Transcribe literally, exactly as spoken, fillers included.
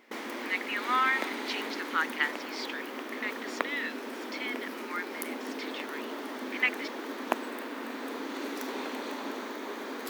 Connect the alarm, change the podcast history. Connect the snooze, ten more minutes to dream. Connect the...